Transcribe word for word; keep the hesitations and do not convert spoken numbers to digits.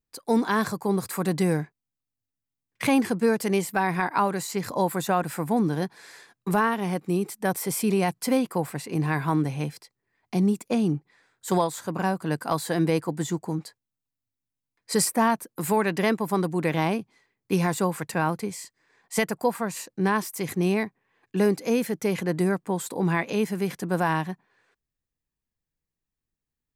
onaangekondigd voor de deur. Geen gebeurtenis waar haar ouders zich over zouden verwonderen, ware het niet dat Cecilia twee koffers in haar handen heeft, en niet één, zoals gebruikelijk als ze een week op bezoek komt. Ze staat voor de drempel van de boerderij, die haar zo vertrouwd is, zet de koffers naast zich neer, leunt even tegen de deurpost om haar evenwicht te bewaren,